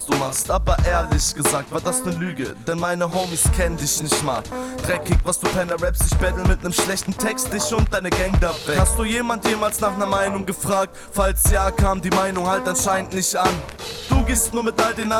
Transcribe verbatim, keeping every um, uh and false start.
du machst, aber ehrlich gesagt war das ne Lüge, denn meine Homies kennen dich nicht mal. Dreckig, was du Penner rappst, ich battle mit nem schlechten Text, dich und deine Gang da weg. Hast du jemand jemals nach ner Meinung gefragt? Falls ja, kam die Meinung halt anscheinend nicht an. Du gehst nur mit all den